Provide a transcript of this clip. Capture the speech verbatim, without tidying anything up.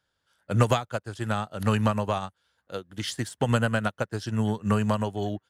nová Kateřina Neumannová. Když si vzpomeneme na Kateřinu Neumannovou